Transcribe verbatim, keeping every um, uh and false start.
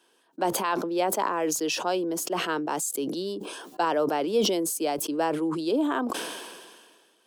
و تقویت ارزش‌هایی مثل همبستگی، برابری جنسیتی و روحیه هم